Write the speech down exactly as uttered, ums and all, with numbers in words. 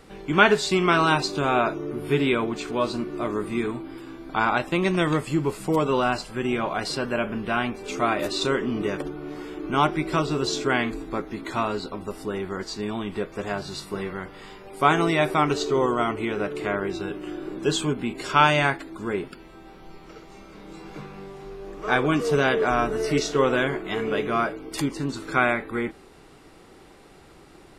You might have seen my last uh, video, which wasn't a review. Uh, I think in the review before the last video, I said that I've been dying to try a certain dip. Not because of the strength, but because of the flavor. It's the only dip that has this flavor. Finally, I found a store around here that carries it. This would be Kayak Grape. I went to that uh, the tea store there, and I got two tins of Kayak Grape.